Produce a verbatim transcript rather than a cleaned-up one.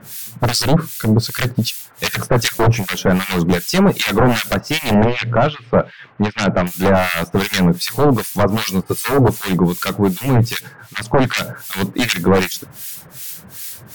разрыв как бы сократить. Это, кстати, очень большая, на мой взгляд, тема и огромное опасение, мне кажется, не знаю, там для современных психологов, возможно, социологов, Ольга, вот как вы думаете, насколько, вот Игорь говорит, что